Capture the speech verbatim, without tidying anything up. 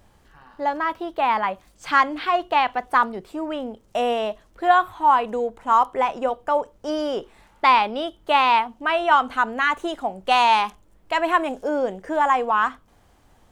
แล้วหน้าที่แกอะไรฉันให้แกประจำอยู่ที่วิง A เพื่อคอยดูพร็อพและยกเก้าอี้แต่นี่แกไม่ยอมทำหน้าที่ของแกแกไปทำอย่างอื่นคืออะไรวะ